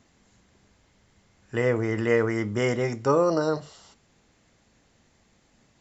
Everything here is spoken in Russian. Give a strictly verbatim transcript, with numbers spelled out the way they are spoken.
левый левый берег Дона